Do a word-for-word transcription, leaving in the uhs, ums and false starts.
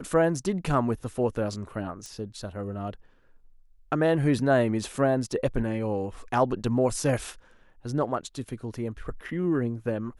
Franz did come with the four thousand crowns, said Chateau Renaud. A man whose name is Franz de Epinay or Albert de Morcerf has not much difficulty in procuring them.